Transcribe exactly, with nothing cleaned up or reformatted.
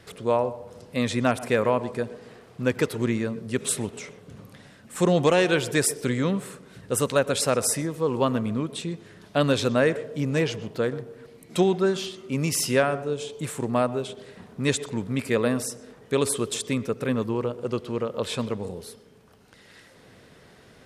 Portugal em ginástica aeróbica na categoria de absolutos. Foram obreiras desse triunfo as atletas Sara Silva, Luana Minucci, Ana Janeiro e Inês Botelho, todas iniciadas e formadas neste clube miquelense pela sua distinta treinadora, a doutora Alexandra Barroso.